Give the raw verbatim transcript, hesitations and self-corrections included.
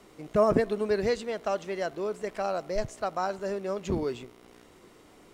Então, havendo o número regimental de vereadores, declaro abertos os trabalhos da reunião de hoje.